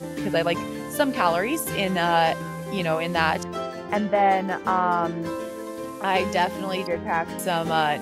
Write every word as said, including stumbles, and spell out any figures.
because I like some calories in, uh, you know, in that. And then um, I definitely did pack some uh,